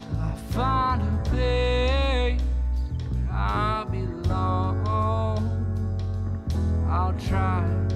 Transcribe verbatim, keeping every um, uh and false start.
I find a place where I belong. I'll try